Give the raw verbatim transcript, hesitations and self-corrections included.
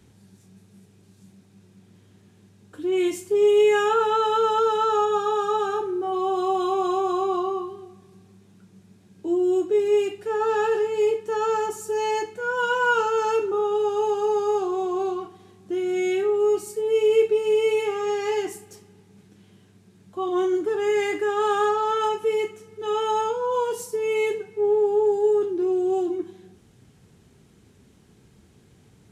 Christi amor, ubi caritas et amor Deus ibi est, congregavit nos in unum